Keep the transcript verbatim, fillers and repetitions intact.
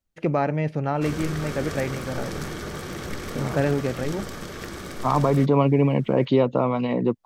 इसके बारे में सुना, लेकिन मैं कभी ट्राई नहीं करा वो। तुम हाँ करे हो क्या ट्राई वो? हाँ भाई, डिजिटल मार्केटिंग मैंने ट्राई किया था। मैंने जब